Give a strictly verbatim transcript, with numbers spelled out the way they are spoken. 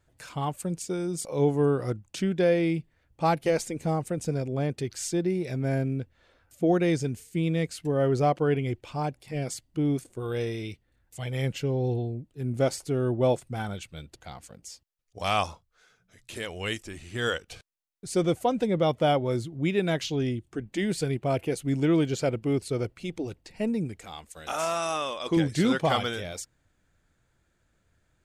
conferences over a two-day podcasting conference in Atlantic City, and then four days in Phoenix where I was operating a podcast booth for a financial investor wealth management conference. Wow. I can't wait to hear it. So the fun thing about that was we didn't actually produce any podcasts. We literally just had a booth so that people attending the conference oh, okay. who do so podcasts